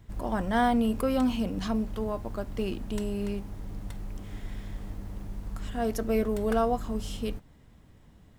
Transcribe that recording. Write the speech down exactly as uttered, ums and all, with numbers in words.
ก่อนหน้านี้ก็ยังเห็นทำตัวปกติดีใครจะไปรู้แล้วว่าเขาคิด